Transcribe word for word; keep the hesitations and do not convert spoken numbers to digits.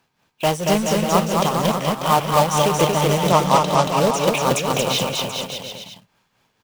Residents in North Potomac have mostly depended on automobiles for transportation.